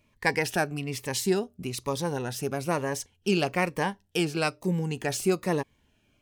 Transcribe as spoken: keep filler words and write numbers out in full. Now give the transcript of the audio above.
que aquesta administració disposa de les seves dades i la carta és la comunicació que la